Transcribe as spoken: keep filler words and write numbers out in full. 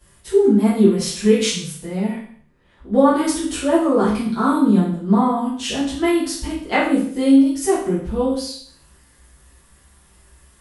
Too many restrictions there. One has to travel like an army on the march and may expect everything except repose.